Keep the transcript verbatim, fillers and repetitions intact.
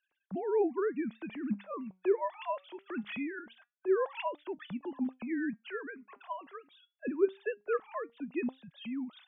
Moreover, against the German tongue, there are also frontiers. There are also people who fear German preponderance, and who have set their hearts against its use.